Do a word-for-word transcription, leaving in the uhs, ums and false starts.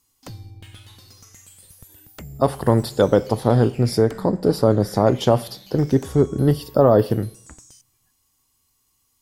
Aufgrund der Wetterverhältnisse konnte seine Seilschaft den Gipfel nicht erreichen.